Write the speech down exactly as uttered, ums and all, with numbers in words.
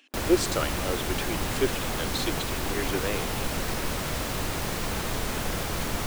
This time I was between fifteen and sixteen years of age.